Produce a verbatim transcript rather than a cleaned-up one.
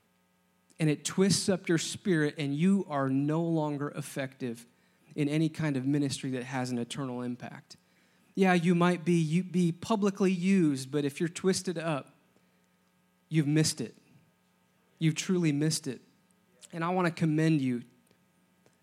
And it twists up your spirit, and you are no longer effective in any kind of ministry that has an eternal impact. Yeah, you might be, you be publicly used, but if you're twisted up, you've missed it. You've truly missed it. And I want to commend you